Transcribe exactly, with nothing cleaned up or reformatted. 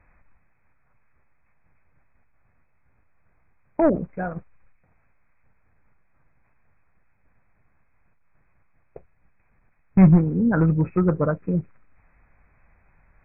Uh, claro. Ujú, a los gustos de por aquí.